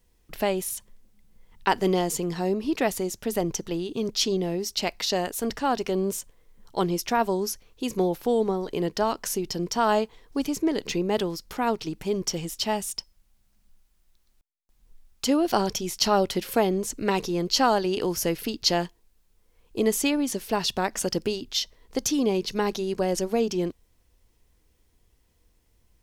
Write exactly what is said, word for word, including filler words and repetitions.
face. At the nursing home he dresses presentably in chinos, check shirts and cardigans. On his travels he's more formal in a dark suit and tie, with his military medals proudly pinned to his chest. Two of Artie's childhood friends, Maggie and Charlie, also feature. In a series of flashbacks at a beach, the teenage Maggie wears a radiant